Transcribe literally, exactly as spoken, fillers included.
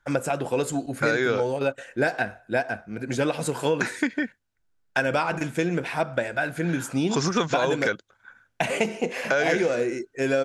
محمد سعد وخلاص و- وفهمت ايوه. الموضوع ده. لا لا، مش ده اللي حصل خالص. انا بعد الفيلم بحبه، يعني بعد الفيلم بسنين، خصوصا في بعد ما عوكل. ايوه. ايوه.